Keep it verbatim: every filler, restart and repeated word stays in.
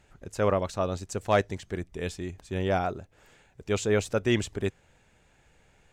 että seuraavaksi saadaan sitten se fighting spiritti esiin siihen jäälle. Että jos ei ole sitä team spirit